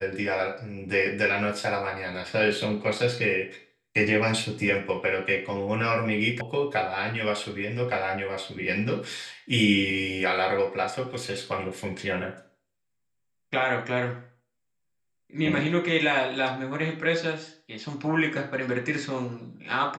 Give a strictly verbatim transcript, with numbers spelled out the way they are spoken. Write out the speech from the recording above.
del día, de, de la noche a la mañana, ¿sabes? Son cosas que, que llevan su tiempo, pero que como una hormiguita, poco, cada año va subiendo, cada año va subiendo y a largo plazo pues es cuando funciona. Claro, claro. Me Mm. imagino que la- las mejores empresas que son públicas para invertir son Apple.